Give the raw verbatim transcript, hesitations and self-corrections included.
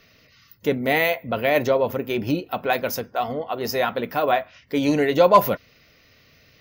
कि मैं बगैर जॉब ऑफर के भी अप्लाई कर सकता हूं। अब जैसे यहां पे लिखा हुआ है कि you need a job offer,